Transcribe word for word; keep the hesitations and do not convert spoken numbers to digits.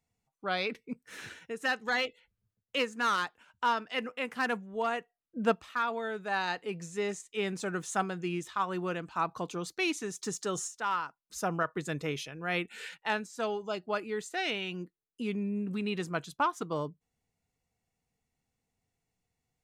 right? Is that right? Is not. Um, and, and kind of what the power that exists in sort of some of these Hollywood and pop cultural spaces to still stop some representation, right? And so like what you're saying, you we need as much as possible.